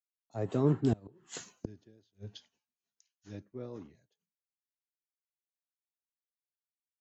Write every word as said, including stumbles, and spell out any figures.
I don't know the desert that well yet.